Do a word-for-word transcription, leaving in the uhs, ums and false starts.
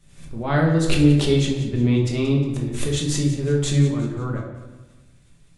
The wireless communication has been maintained with an efficiency hitherto unheard of.